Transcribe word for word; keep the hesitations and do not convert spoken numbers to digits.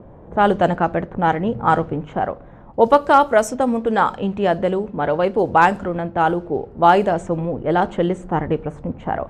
చాలు తనఖా పెడుతున్నారని ఆరోపించారు. ఓ పక్క ప్రస్తుతం ఉంటున్న ఇంటి అద్దెలు, మరోవైపు బ్యాంక్ రుణం తాలూకు వాయిదా సొమ్ము ఎలా చెల్లిస్తారని ప్రశ్నించారు.